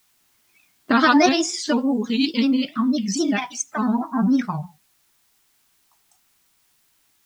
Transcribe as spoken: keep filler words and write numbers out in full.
Tahammeh Sohouri est né en exil à Ispahan en Iran.